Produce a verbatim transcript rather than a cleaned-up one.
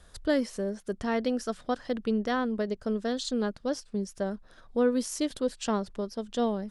places, the tidings of what had been done by the Convention at Westminster were received with transports of joy.